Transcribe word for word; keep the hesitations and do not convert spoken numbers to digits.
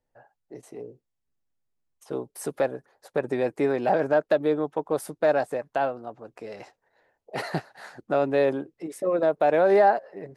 Sí, su- súper, súper divertido y la verdad también un poco súper acertado, ¿no? Porque donde él hizo una parodia, eh,